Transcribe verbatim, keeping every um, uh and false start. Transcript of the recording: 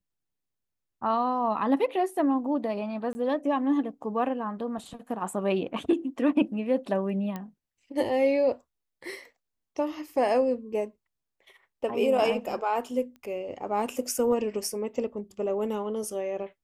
اه على فكرة لسه موجودة يعني، بس دلوقتي عاملينها للكبار اللي عندهم مشاكل عصبية تروحي تجيبيها تلونيها. ايوه، تحفة قوي بجد. طب ايه ايوه رأيك ايوه. ابعتلك ابعتلك صور الرسومات اللي كنت بلونها وانا صغيرة؟